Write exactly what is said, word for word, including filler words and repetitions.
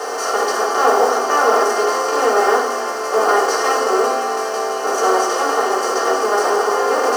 könnte auch aber es geht vielmehr um ein Treffen, und zwar das Temperament zu treffen, was ein Computer